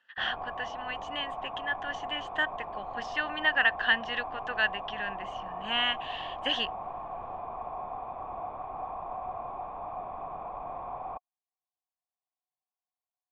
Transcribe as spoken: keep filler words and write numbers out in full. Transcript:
あー今年も一年素敵な年でしたってこう星を見ながら感じることができるんですよね。ぜひ。